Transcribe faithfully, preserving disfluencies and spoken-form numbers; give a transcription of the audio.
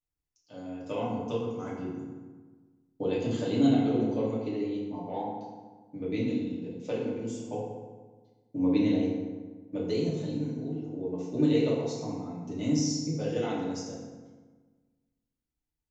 آه طبعا متفق معاك جدا، ولكن خلينا نعمله مقارنة كده ايه مع بعض ما بين ال- الفرق ما بين الصحاب وما بين العيلة. مبدئيا خلينا نقول هو مفهوم العيلة أصلا عند ناس بيبقى غير عند ناس تانية.